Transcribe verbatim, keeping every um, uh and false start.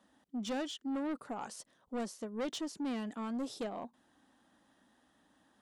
Judge Norcross was the richest man on the hill.